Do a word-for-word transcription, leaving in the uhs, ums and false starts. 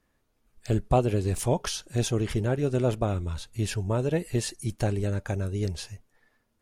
El padre de Fox es originario de las Bahamas y su madre es italiana-canadiense.